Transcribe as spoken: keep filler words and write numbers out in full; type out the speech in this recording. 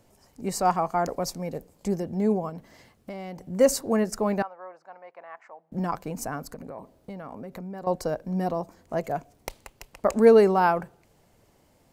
You saw how hard it was for me to do the new one. And this, when it's going down the road, is going to make an actual knocking sound. It's going to go, you know, make a metal to metal, like a, but really loud.